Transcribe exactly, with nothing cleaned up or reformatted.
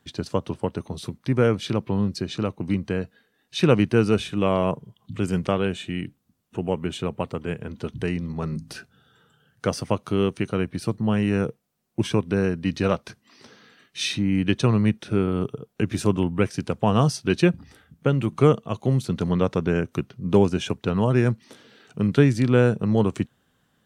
niște sfaturi foarte constructive și la pronunție, și la cuvinte, și la viteză, și la prezentare și probabil și la partea de entertainment, ca să fac fiecare episod mai ușor de digerat. Și de ce am numit episodul Brexit Upon Us? De ce? Pentru că acum suntem în data de cât? douăzeci și opt ianuarie, în trei zile, în mod oficial,